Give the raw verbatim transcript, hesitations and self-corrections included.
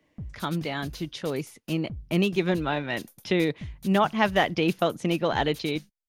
come down to choice in any given moment, to not have that default cynical attitude.